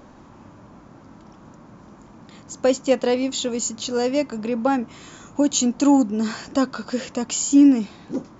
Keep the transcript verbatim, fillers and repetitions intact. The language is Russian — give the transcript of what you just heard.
Спасти отравившегося человека грибами очень трудно так как их токсины